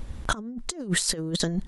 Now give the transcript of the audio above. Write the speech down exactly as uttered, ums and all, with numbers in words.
Come do, Susan.